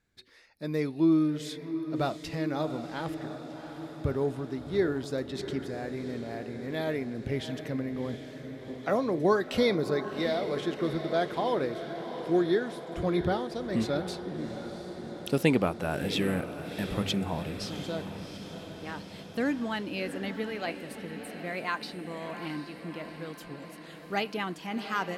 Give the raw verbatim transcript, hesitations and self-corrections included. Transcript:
And they lose about ten of them after. But over the years, that just keeps adding and adding and adding, and patients coming and going, I don't know where it came. It's like, yeah, let's just go through the back holidays. Four years, twenty pounds, that makes mm-hmm. sense. So think about that as you're approaching the holidays. Exactly. Yeah. Third one is, and I really like this because it's very actionable and you can get real tools. Write down ten habits